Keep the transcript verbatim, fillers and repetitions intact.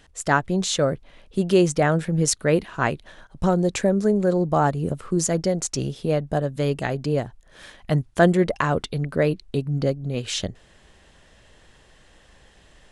Stopping short, he gazed down from his great height upon the trembling little body of whose identity he had but a vague idea, and thundered out in great indignation.